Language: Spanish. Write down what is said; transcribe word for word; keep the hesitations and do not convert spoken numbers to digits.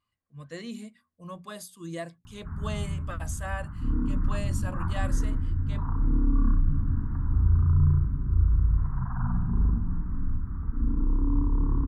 Como te dije, uno puede estudiar qué puede pasar, qué puede desarrollarse, qué...